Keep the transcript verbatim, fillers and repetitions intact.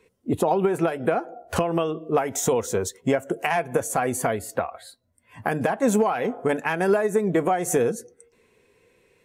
It's always like the thermal light sources. You have to add the psi psi stars. And that is why when analyzing devices,